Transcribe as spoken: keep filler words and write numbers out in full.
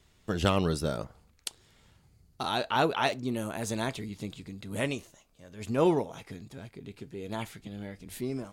For genres, though. I, I, I, you know, as an actor, you think you can do anything. You know, there's no role I couldn't do. I could. It could be an African American female.